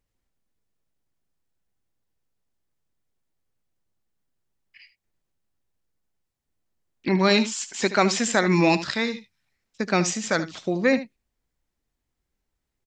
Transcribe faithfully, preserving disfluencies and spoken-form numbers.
Oui, c'est comme si ça le montrait, c'est comme si ça le prouvait.